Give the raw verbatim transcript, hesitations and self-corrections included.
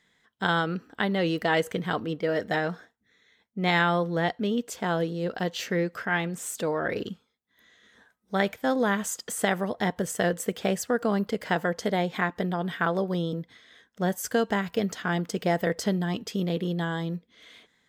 Um, I know you guys can help me do it though. Now let me tell you a true crime story. Like the last several episodes, the case we're going to cover today happened on Halloween. Let's go back in time together to nineteen eighty-nine.